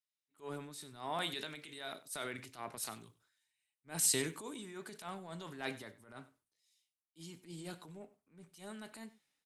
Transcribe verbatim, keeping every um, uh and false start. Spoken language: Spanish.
Todos emocionados y yo también quería saber qué estaba pasando. Me acerco y veo que estaban jugando Blackjack, ¿verdad? Y veía cómo metían una cantidad.